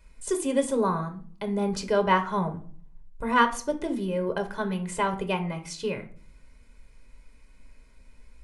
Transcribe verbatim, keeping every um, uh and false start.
to see the salon, and then to go back home, perhaps with the view of coming south again next year.